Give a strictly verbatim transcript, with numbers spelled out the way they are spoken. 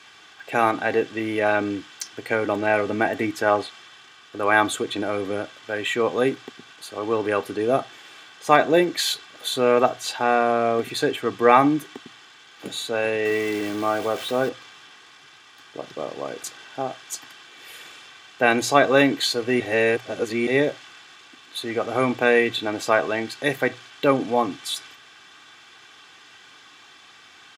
I can't edit the, um, the code on there or the meta details, although I am switching it over very shortly, so I will be able to do that. Site links, so that's how, if you search for a brand, let's say my website, Black Belt White Hat, then site links are the here, as here. So you've got the home page and then the site links. If I don't want